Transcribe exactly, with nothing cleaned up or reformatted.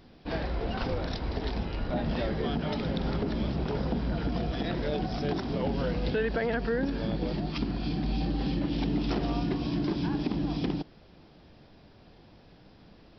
Je les pogne un peu.